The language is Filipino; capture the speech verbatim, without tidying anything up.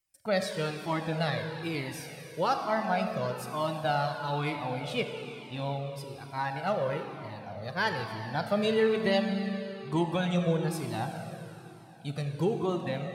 Question for tonight is, what are my thoughts on the Aoi-Aoi ship? Yung si Akane Aoi and Aoi Akane. If you're not familiar with them, Google nyo muna sila. You can Google them